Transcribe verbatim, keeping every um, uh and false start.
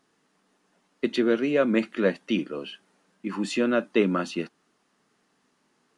Echeverría mezcla estilos y fusiona temas y estilos.